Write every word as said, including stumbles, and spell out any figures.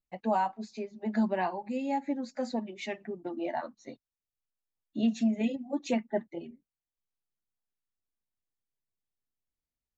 तो आप उस चीज में घबराओगे या फिर उसका सॉल्यूशन ढूंढोगे आराम से। ये चीजें वो चेक करते हैं।